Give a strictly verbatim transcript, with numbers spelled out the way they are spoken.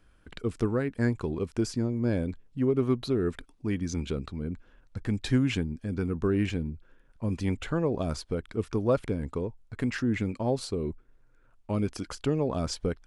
of the right ankle of this young man, you would have observed, ladies and gentlemen, a contusion and an abrasion. On the internal aspect of the left ankle, a contusion also. On its external aspect,